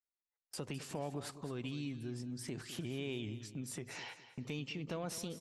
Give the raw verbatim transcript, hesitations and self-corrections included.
só tem fogos coloridos e não sei o que, não sei, entende? Então, assim,